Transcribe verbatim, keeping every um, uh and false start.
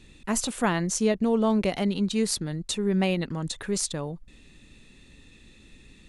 As to France, he had no longer any inducement to remain at Monte Cristo.